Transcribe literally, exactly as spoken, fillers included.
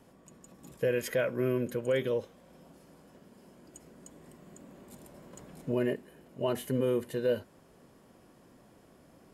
that it's got room to wiggle when it wants to move to the